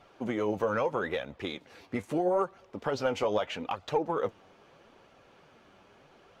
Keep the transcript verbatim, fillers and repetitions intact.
movie over and over again, Pete. Before the presidential election, October of